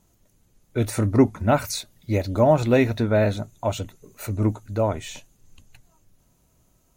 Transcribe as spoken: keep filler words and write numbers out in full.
It ferbrûk nachts heart gâns leger te wêze as it ferbrûk deis.